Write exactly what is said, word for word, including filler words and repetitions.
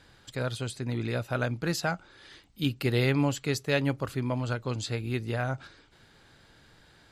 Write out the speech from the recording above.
que dar sostenibilidad a la empresa y creemos que este año por fin vamos a conseguir ya